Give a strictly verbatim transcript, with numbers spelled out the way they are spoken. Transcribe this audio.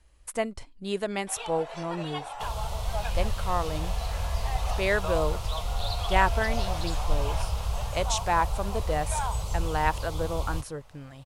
instant, neither man spoke nor moved. Then Carling, spare-built, dapper in evening clothes, edged back from the desk and laughed a little uncertainly.